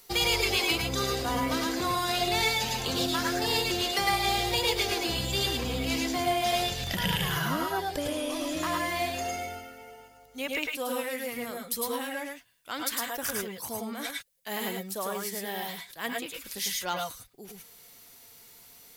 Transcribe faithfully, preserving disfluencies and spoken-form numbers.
Heb ik door door ganz hartlich willkommen ähm, zu unserer Landwirtschaftsprache.